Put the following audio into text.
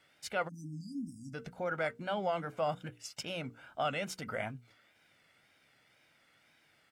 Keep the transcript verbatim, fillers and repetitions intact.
discovered that the quarterback no longer followed his team on Instagram.